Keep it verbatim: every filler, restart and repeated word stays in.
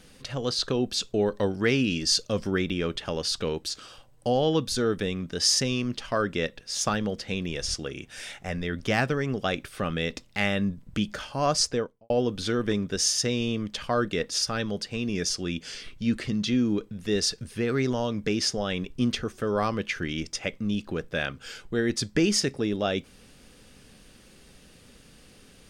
telescopes or arrays of radio telescopes all observing the same target simultaneously, and they're gathering light from it, and because they're all observing the same target simultaneously, you can do this very long baseline interferometry technique with them, where it's basically like